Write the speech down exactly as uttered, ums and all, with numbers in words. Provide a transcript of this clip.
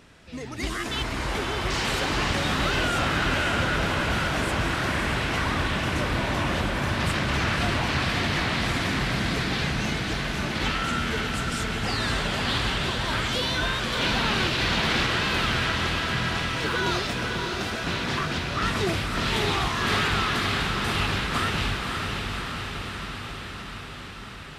眠れ。